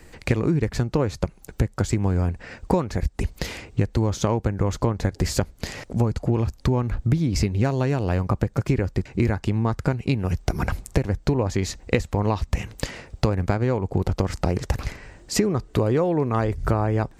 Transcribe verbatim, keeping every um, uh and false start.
kello yhdeksäntoista Pekka Simojoen konsertti. Ja tuossa Open Doors-konsertissa voit kuulla tuon biisin Jalla Jalla, jonka Pekka kirjoitti Irakin matkan innoittamana. Tervetuloa siis Espoon Lahteen. Toinen päivä joulukuuta torstai-iltana. Siunattua joulun aikaa ja